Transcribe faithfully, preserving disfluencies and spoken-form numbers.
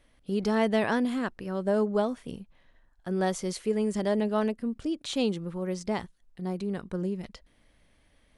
He died there unhappy, although wealthy, unless his feelings had undergone a complete change before his death, and I do not believe it.